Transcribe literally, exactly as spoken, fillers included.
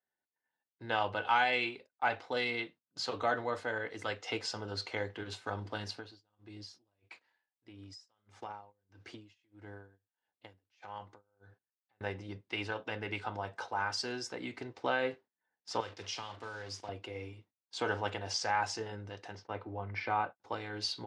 No, but I I played so Garden Warfare is like takes some of those characters from Plants vs Zombies, like the Sunflower, the Pea Shooter, and the Chomper, and they these are then they become like classes that you can play. So like the Chomper is like a sort of like an assassin that tends to like one shot players